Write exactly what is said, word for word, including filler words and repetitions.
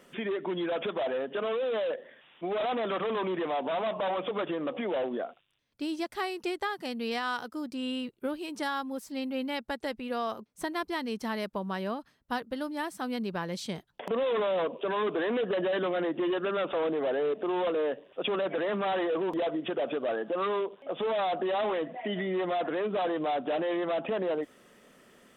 စီရီအကူအညီသာဖြစ်ပါတယ်ကျွန်တော်တို့ရဲ့မူဝါဒနဲ့လွတ်ထုံးလုပ်နည်းတွေမှာဘာမှပါဝင်ဆွတ်ဖက်ခြင်းမပြုပါဘူးဗျဒီရခိုင်ဒေသခံတွေကအခုဒီရိုဟင်ဂျာမွတ်စလင်တွေနဲ့ပတ်သက်ပြီးတော့ဆန္ဒပြနေကြတဲ့ပုံမှာရောဘယ်လိုများဆောင်ရွက်နေပါလဲရှင်သူတို့တော့ကျွန်တော်တို့သတင်းနဲ့ကြားကြားလုပ်ငန်းတွေကြေကြေပြပြဆောင်ရွက်နေပါတယ်သူတို့ကလည်းအချို့လည်းသတင်းမှားတွေအခုပြပြီးဖြစ်တာဖြစ်ပါတယ်ကျွန်တော်တို့အစိုးရတရားဝင် တီဗီ တွေမှာသတင်းစာတွေမှာဂျာနယ်တွေမှာထည့်နေရတယ်